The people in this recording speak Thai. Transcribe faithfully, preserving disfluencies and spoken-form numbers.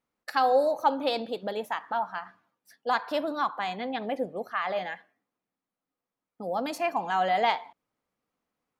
เขาคอมเพลนผิดบริษัทเปล่าคะล็อตที่เพิ่งออกไปนั่นยังไม่ถึงลูกค้าเลยนะหนูว่าไม่ใช่ของเราแล้วแหละ